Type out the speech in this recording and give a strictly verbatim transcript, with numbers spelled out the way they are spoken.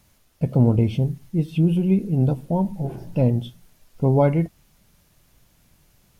Accommodation is usually in the form of tents provided